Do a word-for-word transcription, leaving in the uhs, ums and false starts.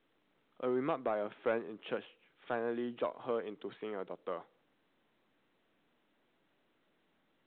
A remark by a friend in church finally jolted her into seeing a doctor.